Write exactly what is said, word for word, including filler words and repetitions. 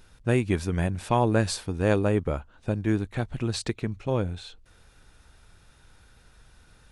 They give the men far less for their labour than do the capitalistic employers.